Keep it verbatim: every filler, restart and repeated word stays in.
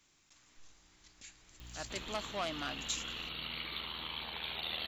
А ты плохой мальчик.